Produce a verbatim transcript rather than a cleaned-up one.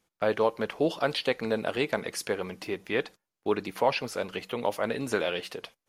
Weil dort mit hoch ansteckenden Erregern experimentiert wird, wurde die Forschungseinrichtung auf einer Insel errichtet.